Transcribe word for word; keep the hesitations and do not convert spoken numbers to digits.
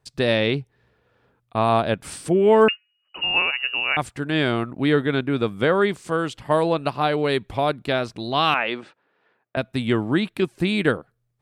day uh, at four afternoon, we are going to do the very first Harland Highway podcast live at the Eureka Theater.